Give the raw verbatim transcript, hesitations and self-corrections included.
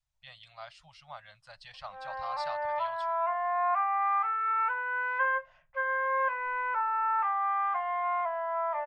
便迎来数十万人在街上叫他下台的要求。